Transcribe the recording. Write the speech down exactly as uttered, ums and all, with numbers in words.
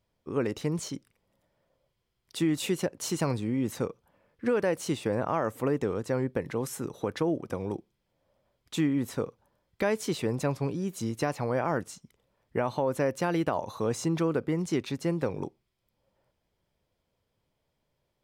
恶劣天气。据气象气象局预测，热带气旋阿尔弗雷德将于本周四或周五登陆。据预测，该气旋将从一级加强为二级，然后在加里岛和新州的边界之间登陆。